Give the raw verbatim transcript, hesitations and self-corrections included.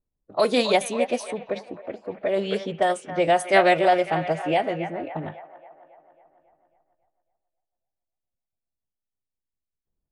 Oye, y así de que súper, súper, súper viejitas, ¿llegaste a ver la de Fantasía de Disney o no?